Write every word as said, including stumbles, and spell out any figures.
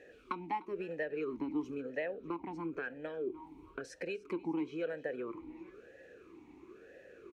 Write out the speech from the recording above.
Amb data vint d'abril de dos mil deu va presentar nou escrit que corregia l'anterior.